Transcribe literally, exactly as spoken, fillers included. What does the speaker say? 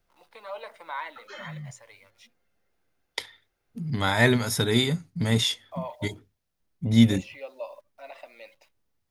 ممكن اقول لك في معالم معالم اثريه مش. معالم أثرية، ماشي. اه اه. جديدة دي. ماشي يلا انا خمنت.